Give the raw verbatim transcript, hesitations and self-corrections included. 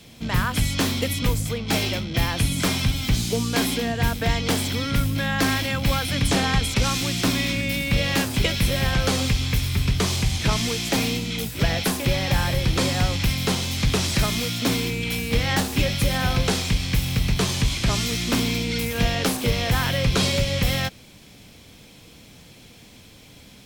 Mass, it's mostly made a mess. We'll mess it up and you're screwed, man. It was a test. Come with me if you do. Come with me, let's get out of here. Come with me if you do. Come with me, let's get out of here.